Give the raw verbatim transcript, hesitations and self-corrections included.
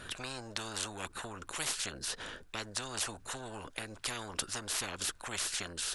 mean those who are called Christians, but those who call and count themselves Christians.